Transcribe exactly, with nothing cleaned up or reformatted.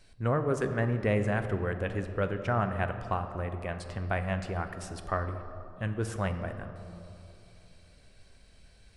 Nor was it many days afterward that his brother John had a plot laid against him by Antiochus's party, and was slain by them.